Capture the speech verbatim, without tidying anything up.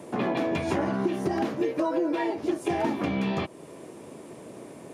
Check yourself before you wreck yourself.